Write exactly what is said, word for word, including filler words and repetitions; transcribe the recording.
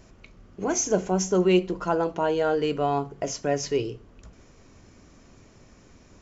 what is the fastest way to Kallang Paya Lebar Expressway